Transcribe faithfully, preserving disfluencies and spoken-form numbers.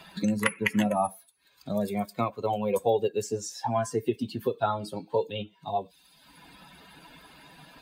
I'm going to zip this nut off. Otherwise, you're going to have to come up with your own way to hold it. This is, I want to say fifty-two foot-pounds. Don't quote me. I'll